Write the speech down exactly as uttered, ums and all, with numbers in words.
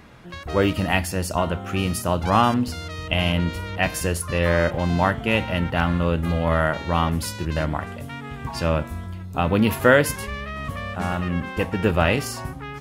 where you can access all the pre-installed ROMs and access their own market and download more ROMs through their market. So uh, when you first um, get the device,